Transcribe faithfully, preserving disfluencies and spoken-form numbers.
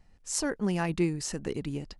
"Certainly I do," said the idiot.